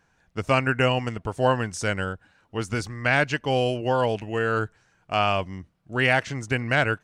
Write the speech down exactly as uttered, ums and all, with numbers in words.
the Thunderdome and the Performance Center was this magical world where um, reactions didn't matter.